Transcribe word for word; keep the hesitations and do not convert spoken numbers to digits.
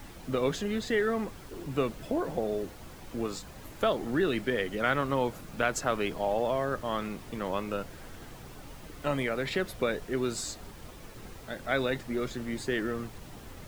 the Ocean View stateroom, the porthole was felt really big, and I don't know if that's how they all are on you know on the on the other ships, but it was I, I liked the Ocean View stateroom.